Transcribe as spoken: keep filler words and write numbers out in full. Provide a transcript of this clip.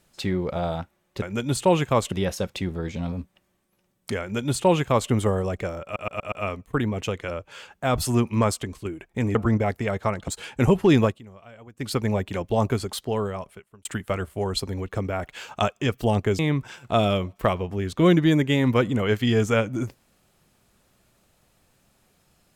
to uh to and the nostalgia costume, the S F two version of them. Yeah, and the nostalgia costumes are like a, a, a, a pretty much like a absolute must include in the bring back the iconic costumes. And hopefully, like, you know, I, I would think something like, you know, Blanca's Explorer outfit from Street Fighter four or something would come back uh, if Blanca's game uh, probably is going to be in the game. But, you know, if he is, uh,